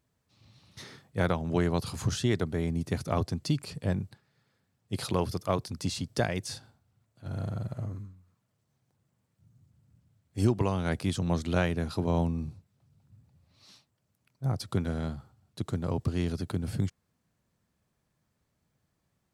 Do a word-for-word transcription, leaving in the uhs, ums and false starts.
Ja, dan word je wat geforceerd. Dan ben je niet echt authentiek. En ik geloof dat authenticiteit uh, heel belangrijk is om als leider gewoon ja, te kunnen, te kunnen opereren, te kunnen functioneren.